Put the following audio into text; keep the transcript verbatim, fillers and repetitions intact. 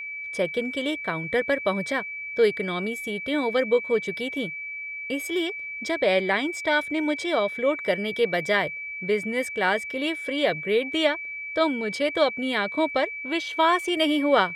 Check in के लिए counter पर पहुँचा तो इकोनॉमी सीटें ओवरबुक हो चुकी थीं, इसलिए जब एयरलाइन स्टाफ ने मुझे ऑफ़लोड करने के बजाय बिज़नेस क्लास के लिए फ्री अपग्रेड दिया तो मुझे तो अपनी आँखों पर विश्वास ही नहीं हुआ।